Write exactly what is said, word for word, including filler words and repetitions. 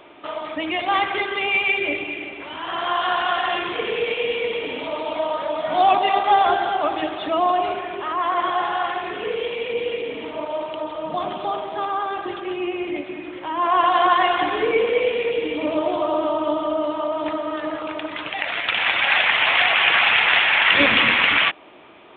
Sing it like you mean it. I need more. More of your love, more of your joy. I need more. One more time we need it. I need more.